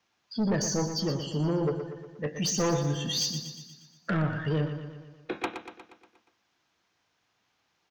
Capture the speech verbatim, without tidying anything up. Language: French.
Qui n'a senti en ce monde la puissance de ceci? Un rien.